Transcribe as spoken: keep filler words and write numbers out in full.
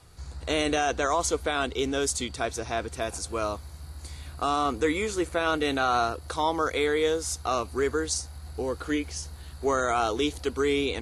And uh, they're also found in those two types of habitats as well. Um, they're usually found in uh, calmer areas of rivers or creeks where uh, leaf debris and